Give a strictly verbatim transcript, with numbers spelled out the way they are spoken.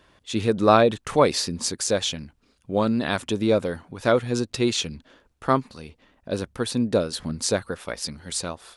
She had lied twice in succession, one after the other, without hesitation, promptly, as a person does when sacrificing herself.